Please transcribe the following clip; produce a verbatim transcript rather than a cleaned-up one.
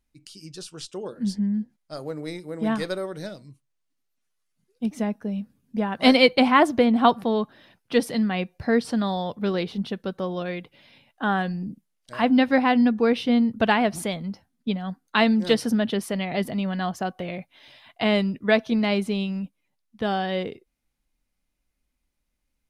he, he just restores mm-hmm. uh, when we when we yeah. give it over to him. Exactly. Yeah. And it, it has been helpful just in my personal relationship with the Lord. Um, yeah. I've never had an abortion, but I have sinned. You know, I'm yeah. just as much a sinner as anyone else out there. And recognizing the